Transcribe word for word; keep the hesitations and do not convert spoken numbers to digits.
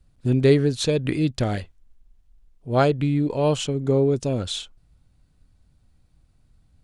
Then David said to Ittai, "Why do you also go with us?"